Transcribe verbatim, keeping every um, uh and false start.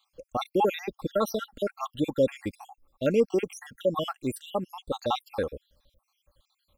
ભાઈઓએ ખુરાસાન પર કબજો કરી લીધો અને તે ક્ષેત્રમાં ઇસ્લામનો પ્રચાર થયો.